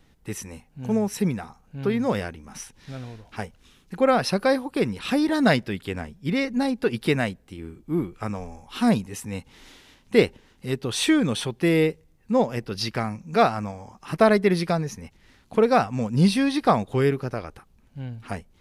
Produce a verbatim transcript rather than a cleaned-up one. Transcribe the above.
ですね、うん、このセミナーというのをやります、うん、なるほど、はい、でこれは社会保険に入らないといけない、入れないといけないっていうあの範囲ですね。で、えー、と週の所定の、えー、と時間があの働いてる時間ですね、これがもうにじゅうじかんを超える方々、うん、はい、